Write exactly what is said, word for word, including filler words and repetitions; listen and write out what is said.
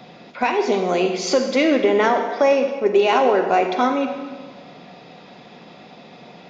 Surprisingly subdued and outplayed for the hour by Tommy